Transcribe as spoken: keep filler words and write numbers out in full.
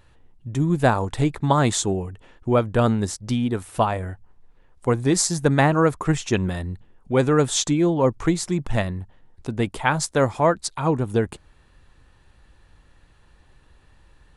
Do thou take my sword, who have done this deed of fire. For this is the manner of Christian men, whether of steel or priestly pen, that they cast their hearts out of their